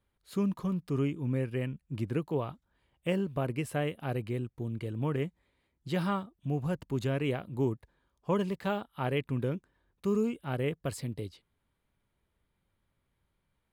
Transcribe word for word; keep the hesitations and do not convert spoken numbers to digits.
ᱥᱩᱱ ᱠᱷᱚᱱ ᱛᱩᱨᱩᱭ ᱩᱢᱮᱨ ᱨᱮᱱ ᱜᱤᱫᱽᱨᱟᱹ ᱠᱚᱣᱟᱜ ᱮᱞ ᱵᱟᱨᱜᱮᱥᱟᱭ ᱟᱨᱮᱜᱮᱞ ᱯᱩᱱᱜᱮᱞ ᱢᱚᱲᱮ, ᱡᱟᱦᱟᱸ ᱢᱩᱵᱷᱟᱛᱯᱩᱡᱟᱹ ᱨᱮᱭᱟᱜ ᱜᱩᱴ ᱦᱚᱲᱞᱮᱠᱷᱟ ᱟᱨᱮ ᱴᱩᱰᱟᱹᱜ ᱛᱩᱨᱩᱭ ᱟᱨᱮ ᱯᱟᱨᱥᱮᱱᱴᱮᱡᱽ ᱾